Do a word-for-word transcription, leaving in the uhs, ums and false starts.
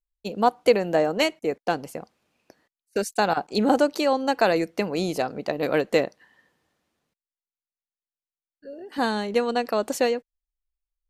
待ってるんだよねって言ったんですよ。そしたら、今時女から言ってもいいじゃんみたいな言われて、はい。でもなんか私はやっ